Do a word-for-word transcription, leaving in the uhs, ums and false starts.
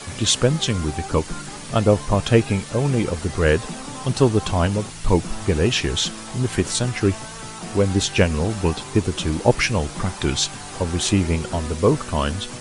dispensing with the cup and of partaking only of the bread until the time of Pope Gelasius in the fifth century, when this general but hitherto optional practice of receiving under both kinds